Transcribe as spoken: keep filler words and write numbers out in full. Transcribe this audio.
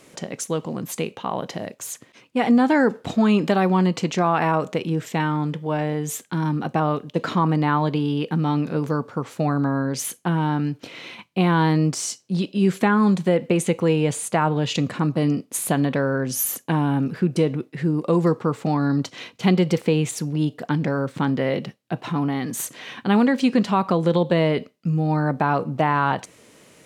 local and state politics. Yeah, another point that I wanted to draw out that you found was um, about the commonality among overperformers. Um, and you, you found that basically established incumbent senators um, who did who overperformed tended to face weak, underfunded opponents. And I wonder if you can talk a little bit more about that.